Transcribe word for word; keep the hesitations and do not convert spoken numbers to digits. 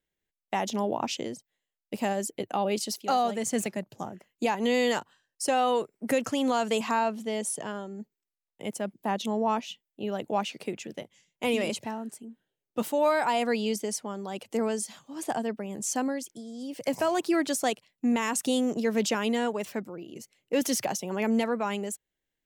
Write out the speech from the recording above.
vaginal washes because it always just feels oh, like... Oh, this is a good plug. Yeah, no, no, no. So Good Clean Love, they have this, um, it's a vaginal wash. You, like, wash your cooch with it. Anyways. pH balancing. Before I ever used this one, like, there was, what was the other brand? Summer's Eve. It felt like you were just, like, masking your vagina with Febreze. It was disgusting. I'm like, I'm never buying this.